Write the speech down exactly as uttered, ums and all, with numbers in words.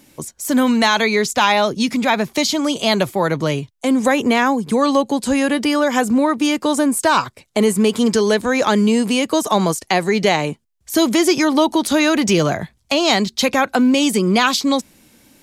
So no matter your style, you can drive efficiently and affordably. And right now, your local Toyota dealer has more vehicles in stock and is making delivery on new vehicles almost every day. So visit your local Toyota dealer and check out amazing national